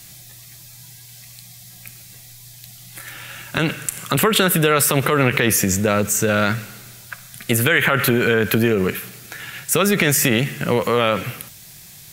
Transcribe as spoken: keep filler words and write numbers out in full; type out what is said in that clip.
And unfortunately, there are some corner cases that uh, it's very hard to, uh, to deal with. So as you can see, uh,